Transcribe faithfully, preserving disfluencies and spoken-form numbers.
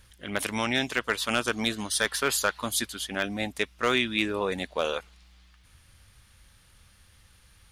El matrimonio entre personas del mismo sexo está constitucionalmente prohibido en Ecuador.